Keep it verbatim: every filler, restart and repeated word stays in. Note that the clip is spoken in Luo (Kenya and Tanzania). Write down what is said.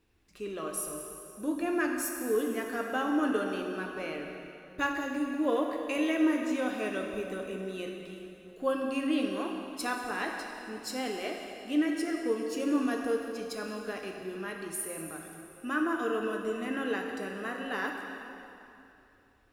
Kiloso. Buge mag skul nyaka baw mondo onen maber. Paka gi guok e le ma ji ohero pidho e miergi. Kuon gi ring'o, chapat, mchele gin achiel kuom chiemo ma thoth ji chamoga e dwe mar Disemba. Mama oromo dhi neno laktar mar lak